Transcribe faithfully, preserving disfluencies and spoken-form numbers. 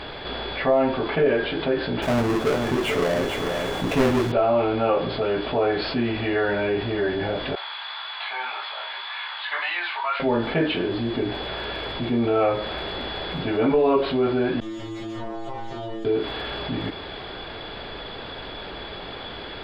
Trying for pitch, it takes some time to get that pitch right. You can't just dial in a note and say play C here and A here. You have to tune the thing. It's going to be used for much more than pitches. You can you can uh, do envelopes with it. You can